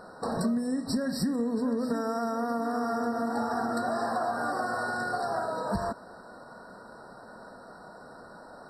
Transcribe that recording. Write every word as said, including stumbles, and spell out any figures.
میکشونم.